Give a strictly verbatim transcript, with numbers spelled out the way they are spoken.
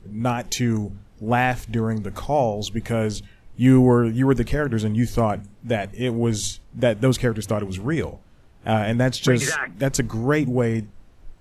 not to laugh during the calls because you were you were the characters and you thought that it was that those characters thought it was real, uh, and that's just exactly. that's a great way